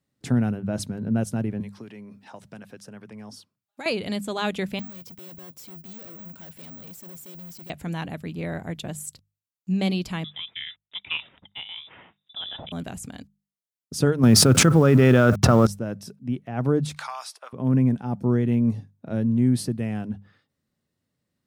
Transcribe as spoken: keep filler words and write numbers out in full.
return on investment. And that's not even including health benefits and everything else. Right. And it's allowed your family to be able to be a one-car family. So the savings you get from that every year are just many times investment. Certainly. So triple A data tell us that the average cost of owning and operating a new sedan